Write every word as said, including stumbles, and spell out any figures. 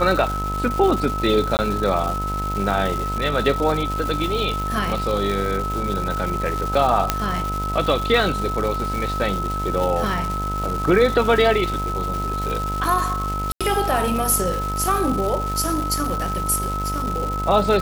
なんかスポーツっていう感じではないですね。まあ、旅行に行った時に、はい、まあ、そういう海の中見たりとか、はい、あとはケアンズでこれおすすめしたいんですけど、はい、あのグレートバリアリーフってご存知です？あ、聞いたことあります。サンゴ？サン、サンゴって合ってます？サンゴ？あ、そうです。